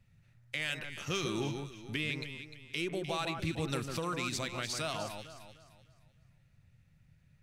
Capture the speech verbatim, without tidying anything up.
and who, being able-bodied people in their thirties like myself,